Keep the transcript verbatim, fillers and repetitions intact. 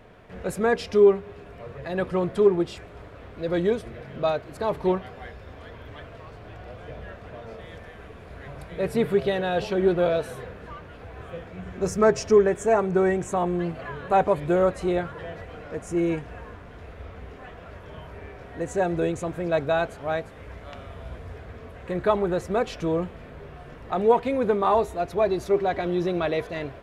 a smudge tool and a clone tool, which never used, but it's kind of cool. Let's see if we can uh, show you the, the smudge tool. Let's say I'm doing some type of dirt here. Let's see. Let's say I'm doing something like that, right? Can come with a smudge tool. I'm working with the mouse, that's why it looks like I'm using my left hand.